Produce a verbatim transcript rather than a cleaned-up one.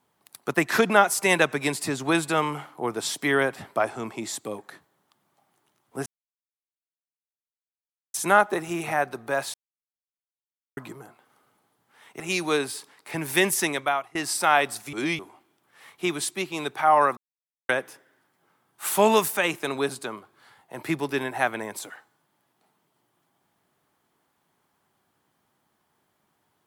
But they could not stand up against his wisdom or the Spirit by whom he spoke. Listen, it's not that he had the best argument. And he was convincing about his side's view. He was speaking the power of the Spirit, full of faith and wisdom, and people didn't have an answer.